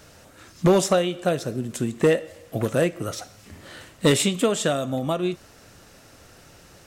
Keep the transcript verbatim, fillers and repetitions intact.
防災対策についてお答えください。新庁舎も丸い